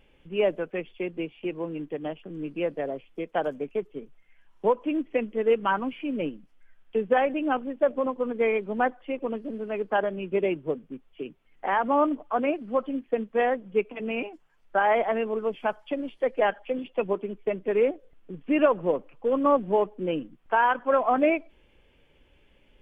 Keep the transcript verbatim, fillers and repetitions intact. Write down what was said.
Media যত এসছে, দেশি এবং ইন্টারন্যাশনাল মিডিয়া যারা আসছে, তারা দেখেছে ভোটিং সেন্টারে মানুষই নেই। প্রিজাইডিং অফিসার কোনো কোনো জায়গায় ঘুমাচ্ছে, কোনো কোনো জায়গায় তারা নিজেরাই ভোট দিচ্ছে। এমন অনেক ভোটিং সেন্টার যেখানে প্রায় আমি বলবো সাতচল্লিশটা কি আটচল্লিশটা ভোটিং সেন্টারে জিরো ভোট, কোনো ভোট নেই। তারপরে অনেক